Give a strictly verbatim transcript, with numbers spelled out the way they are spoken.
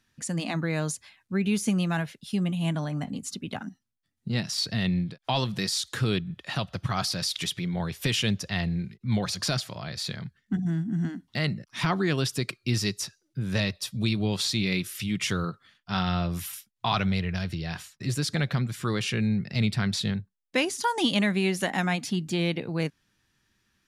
and the embryos, reducing the amount of human handling that needs to be done. Yes, and all of this could help the process just be more efficient and more successful, I assume. Mm-hmm, mm-hmm. And how realistic is it that we will see a future of automated I V F? Is this going to come to fruition anytime soon? Based on the interviews that M I T did with